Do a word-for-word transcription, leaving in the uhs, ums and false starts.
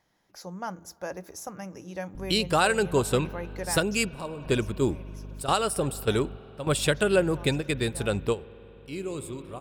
ఈ కారణం కోసం సంఘీభావం తెలుపుతూ చాలా సంస్థలు తమ షట్టర్లను కిందకి దించడంతో ఈరోజు